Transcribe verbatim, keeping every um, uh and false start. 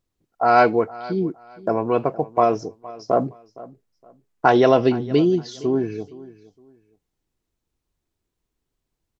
A água aqui, ela não é da Copasa, sabe? Aí ela vem bem suja.